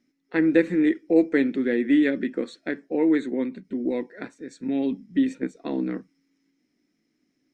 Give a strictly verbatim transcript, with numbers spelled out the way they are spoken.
I'm definitely open to the idea because I've always wanted to work as a small business owner.